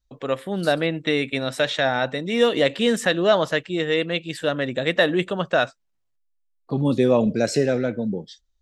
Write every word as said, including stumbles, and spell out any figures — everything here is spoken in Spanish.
profundamente que nos haya atendido y a quien saludamos aquí desde M X Sudamérica. ¿Qué tal, Luis? ¿Cómo estás? ¿Cómo te va? Un placer hablar con vos.